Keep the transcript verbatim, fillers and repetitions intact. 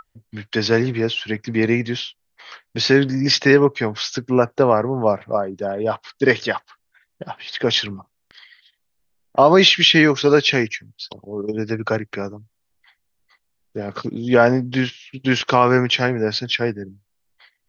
Müptezel bir ya, sürekli bir yere gidiyorsun. Mesela listeye bakıyorum. Fıstıklı latte var mı? Var. Hayda yap. Direkt yap. Yap, hiç kaçırma. Ama hiçbir şey yoksa da çay içiyorum mesela. O öyle de bir garip bir adam. Yani, yani düz düz kahve mi çay mı dersen çay derim.